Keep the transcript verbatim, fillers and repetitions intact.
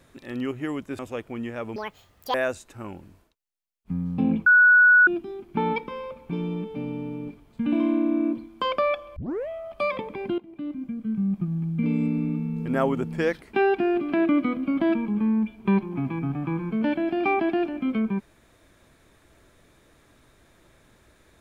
And you'll hear what this sounds like when you have a more jazz tone. And now with a pick.